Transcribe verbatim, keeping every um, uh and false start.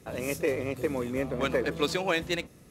en este, en este movimiento. En bueno, este... Explosión Juvenil tiene